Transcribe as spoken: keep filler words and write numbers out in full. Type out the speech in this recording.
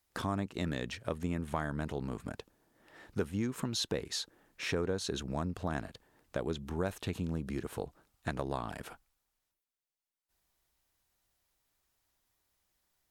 iconic image of the environmental movement. The view from space showed us as one planet that was breathtakingly beautiful and alive.